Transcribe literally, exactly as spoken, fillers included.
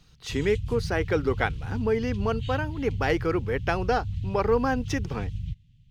छिमेकको cycle दोकानमा मैले मन पराउने बाइकहरू भेट्टाउँदा म रोमाञ्चित भएँ।